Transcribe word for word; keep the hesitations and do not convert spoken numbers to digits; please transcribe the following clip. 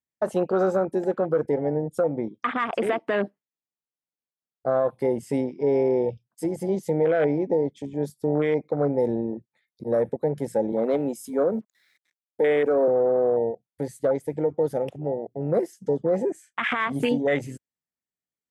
cien cosas antes de convertirme en un zombie. Ajá, ¿Sí? exacto. Ah, ok, sí. eh, sí, sí, sí me la vi. De hecho, yo estuve como en el, en la época en que salía en emisión, pero pues ya viste que lo pausaron como un mes, dos meses. Ajá, Y sí, sí. ahí sí